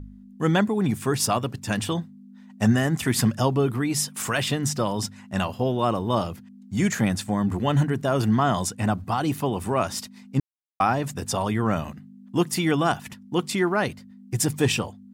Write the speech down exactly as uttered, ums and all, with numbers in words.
Remember when you first saw the potential? And then through some elbow grease, fresh installs, and a whole lot of love, you transformed one hundred thousand miles and a body full of rust into a drive that's all your own. Look to your left. Look to your right. It's official.